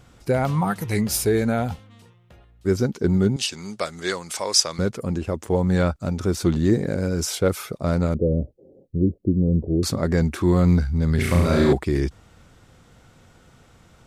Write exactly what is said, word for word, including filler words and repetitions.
der Marketing-Szene. Wir sind in München beim W und V Summit und ich habe vor mir André Soulier. Er ist Chef einer der wichtigen und großen Agenturen, nämlich von Aoki.